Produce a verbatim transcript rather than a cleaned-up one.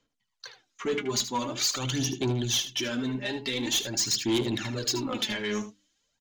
Pritt was born of Scottish, English, German and Danish ancestry in Hamilton, Ontario.